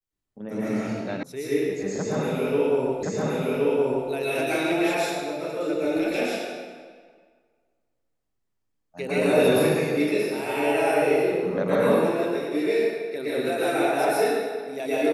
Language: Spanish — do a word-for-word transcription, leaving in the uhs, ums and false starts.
Un evento mexicano. Sí, sí, se celebró, se celebró la de Tango Cash, ¿no tanto de Tango Cash? Que era de los detectives, ah, era él, era un detective que enfrenta a la cárcel y allá